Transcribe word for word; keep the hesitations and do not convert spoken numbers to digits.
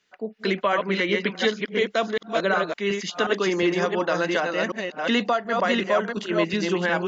आपको clip art मिलेगी pictures पे, तब अगर आपके सिस्टम में कोई इमेज है वो डालना चाहते हैं, क्लिप आर्ट में बाय डिफॉल्ट कुछ इमेजेस जो है